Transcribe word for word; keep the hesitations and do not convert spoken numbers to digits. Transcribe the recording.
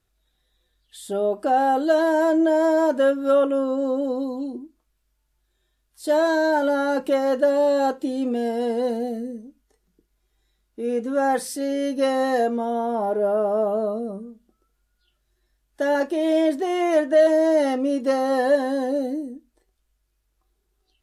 সকালানাদ Balu চালাকে দাতিমে idvarsiga mara takizdirdim idet